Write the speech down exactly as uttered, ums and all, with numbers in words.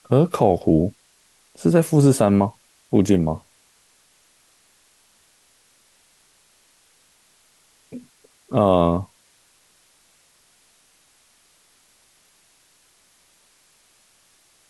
河口湖是在富士山吗？附近吗？呃，